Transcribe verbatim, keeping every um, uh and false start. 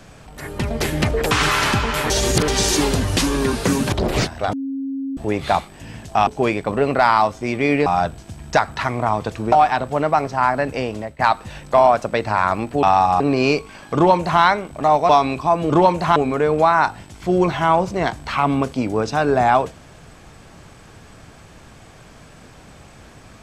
ครับคุยกับคุยเกี่ยวกับเรื่องราวซีรีส์จากทางเราจะถูกบอยอัธพล ณ บางช้างนั่นเองนะครับก็จะไปถามผู้เรื่องนี้รวมทั้งเราก็รวมข้อมูลรวมทั้งมาด้วยว่า Full House เนี่ยทำมากี่เวอร์ชันแล้ว